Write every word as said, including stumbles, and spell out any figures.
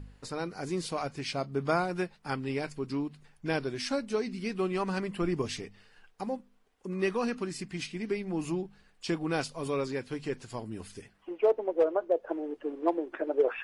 مثلا از این ساعت شب به بعد امنیت وجود نداره. شاید جای دیگه دنیا هم همینطوری باشه، اما نگاه پلیس پیشگیری به این موضوع چگونه است؟ آزار اذیت‌هایی که اتفاق میفته. ایجاد مزاحمت در تمام دنیا ممکنه باشه،